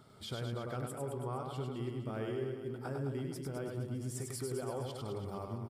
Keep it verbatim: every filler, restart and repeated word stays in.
scheinbar ganz automatisch und nebenbei in allen Lebensbereichen diese sexuelle Ausstrahlung haben.